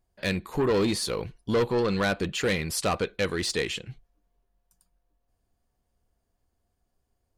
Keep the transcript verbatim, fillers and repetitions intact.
and Kuroiso, local and rapid trains stop at every station.